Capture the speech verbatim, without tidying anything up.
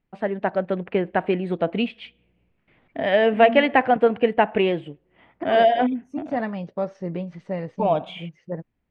O passarinho tá cantando porque ele tá feliz ou tá triste? É, vai que ele tá cantando porque ele tá preso. Cara, É, sinceramente, posso ser bem sincera assim? Bem Conte. sincera.